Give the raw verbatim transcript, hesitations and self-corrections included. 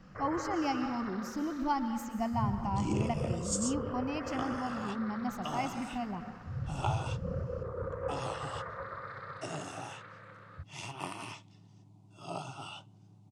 ಕೌಶಲ್ಯ ಇರೋರು ಸುಲಭವಾಗಿ ಸಿಗಲ್ಲ ಅಂತ ಹೇಳಕ್ಕೆ ನೀವು ಕೊನೆ ಕ್ಷಣದವರೆಗೂ ನನ್ನ ಸತಾಯಿಸ್ಬಿಟ್ರಲ್ಲ.